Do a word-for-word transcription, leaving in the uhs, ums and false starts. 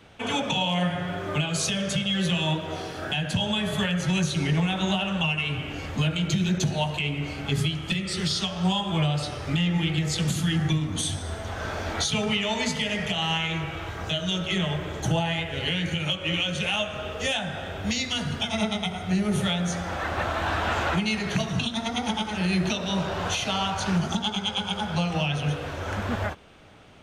I went to a bar when I was seventeen years old, and I told my friends, listen, we don't have a lot of money. Let me do the talking. If he thinks there's something wrong with us, maybe we get some free booze. So we'd always get a guy that looked, you know, quiet. Like, hey, can I help you guys out? Yeah, me and my, me and my friends. We need a couple, we need a couple shots and Budweiser.